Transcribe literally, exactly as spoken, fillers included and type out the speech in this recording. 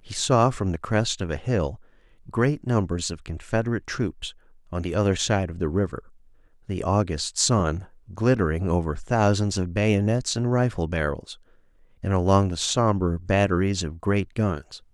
he saw from the crest of a hill great numbers of Confederate troops on the other side of the river, the August sun glittering over thousands of bayonets and rifle barrels, and along the somber batteries of great guns.